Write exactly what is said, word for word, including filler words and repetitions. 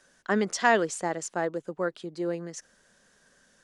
I'm entirely satisfied with the work you're doing, Miss